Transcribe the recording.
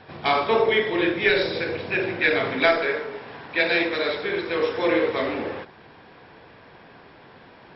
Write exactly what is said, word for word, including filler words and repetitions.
Αυτό που η πολιτεία σας εμπιστεύτηκε να φυλάτε και να υπερασπίζεστε ως κόριο θαμό.